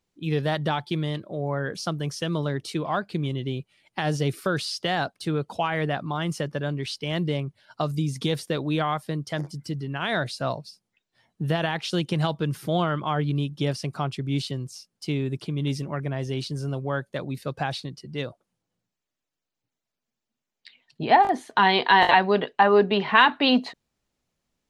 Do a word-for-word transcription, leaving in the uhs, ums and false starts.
either that document or something similar to our community as a first step to acquire that mindset, that understanding of these gifts that we are often tempted to deny ourselves, that actually can help inform our unique gifts and contributions to the communities and organizations and the work that we feel passionate to do. Yes, I, I, I would I would be happy to